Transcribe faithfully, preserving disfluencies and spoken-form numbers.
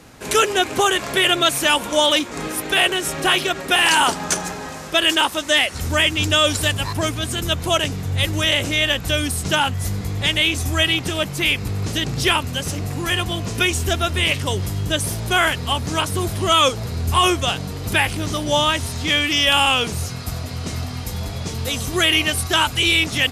Couldn't have put it better myself, Wally. Spanners, take a bow. But enough of that. Brandy knows that the proof is in the pudding, and we're here to do stunts. And he's ready to attempt to jump this incredible beast of a vehicle, the spirit of Russell Crowe, over back of the Y Studios. He's ready to start the engine.